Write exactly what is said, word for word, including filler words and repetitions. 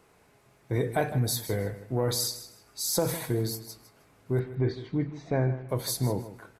The atmosphere was suffused with the sweet scent of smoke.